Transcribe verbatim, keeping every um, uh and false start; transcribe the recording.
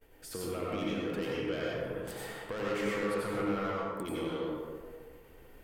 So now we need to take it back. Burning shorts coming out, you know.